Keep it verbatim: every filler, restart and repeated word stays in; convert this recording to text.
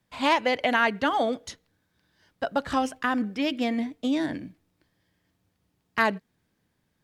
have it and I don't, but because I'm digging in. I